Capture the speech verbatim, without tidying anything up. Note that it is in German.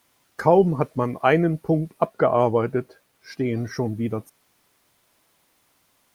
Kaum hat man einen Punkt abgearbeitet, stehen schon wieder